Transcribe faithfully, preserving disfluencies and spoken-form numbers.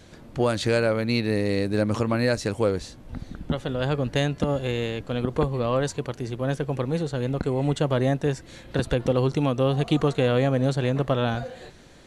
puedan llegar a venir eh, de la mejor manera hacia el jueves. Profe, ¿lo deja contento eh, con el grupo de jugadores que participó en este compromiso, sabiendo que hubo muchas variantes respecto a los últimos dos equipos que habían venido saliendo para la...